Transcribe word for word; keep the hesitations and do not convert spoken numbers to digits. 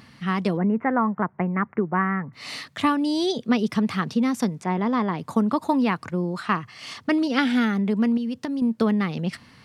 นะคะเดี๋ยววันนี้จะลองกลับไปนับดูบ้างคราวนี้มาอีกคำถามที่น่าสนใจและหลายๆคนก็คงอยากรู้ค่ะมันมีอาหารหรือมันมีวิตามินตัวไหนไหมคะ